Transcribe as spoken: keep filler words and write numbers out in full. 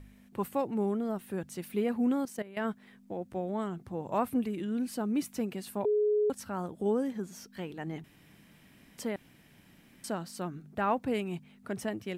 på få måneder ført til flere hundrede sager, hvor borgere på offentlige ydelser mistænkes for at overtræde rådighedsreglerne. Så som dagpenge, kontanthjælp